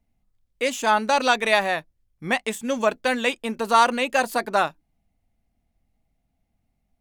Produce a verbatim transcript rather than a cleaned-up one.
ਇਹ ਸ਼ਾਨਦਾਰ ਲੱਗ ਰਿਹਾ ਹੈ! ਮੈਂ ਇਸ ਨੂੰ ਵਰਤਣ ਲਈ ਇੰਤਜ਼ਾਰ ਨਹੀਂ ਕਰ ਸਕਦਾ।